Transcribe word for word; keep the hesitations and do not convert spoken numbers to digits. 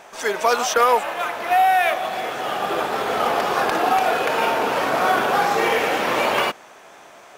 Filho, faz o chão.